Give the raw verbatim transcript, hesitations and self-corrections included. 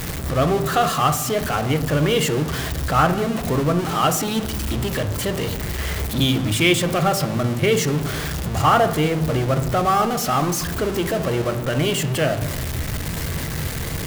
प्रमुखहास्यकार्यक्रमेषु कार्यं कुर्वन् आसीत् इति कथ्यते। ये विशेषतः सम्बन्धेषु भारते परिवर्तमानसांस्कृतिकपरिवर्तनेषु च